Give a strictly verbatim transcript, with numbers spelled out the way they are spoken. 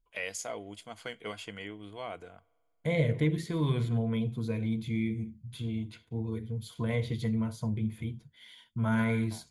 Essa última foi, eu achei meio zoada. É, teve seus momentos ali de, de tipo, uns flashes de animação bem feita, mas